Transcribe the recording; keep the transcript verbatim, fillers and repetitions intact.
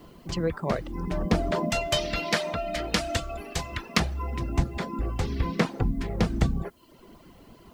to record.